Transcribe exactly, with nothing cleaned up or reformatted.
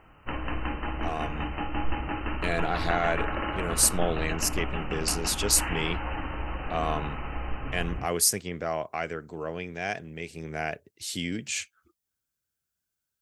Um, and I had, you know, a small landscaping business, just me. Um, and I was thinking about either growing that and making that huge,